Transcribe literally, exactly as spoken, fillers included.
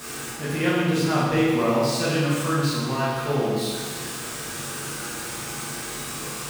If the oven does not bake well, set in a furnace of live coals.